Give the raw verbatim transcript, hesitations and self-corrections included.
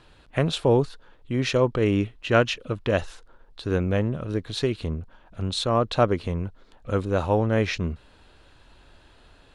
Henceforth you shall be judge of death to the men of the Kosekin and Sar Tabakin over the whole nation.